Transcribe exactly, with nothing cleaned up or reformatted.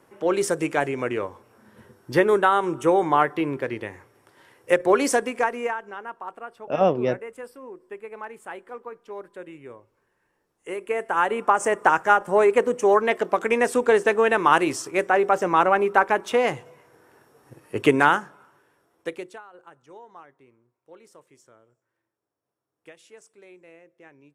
Police અધિકારી મળ્યો જેનું નામ જો માર્ટિન કરીને. એ પોલીસ અધિકારી આ નાના પાત્રા છોકરા રડે છે શું તે કે મારી સાયકલ કોઈ ચોર ચરી ગયો. એ કે તારી પાસે તાકાત હોય કે તું ચોરને પકડીને શું કરીશ? તે કે એને મારીશ. એ તારી પાસે મારવાની તાકાત છે? એ કે ના. તે કે ચાલ આ જો માર્ટિન પોલીસ ઓફિસર કેશિયસ ક્લેને ત્યાં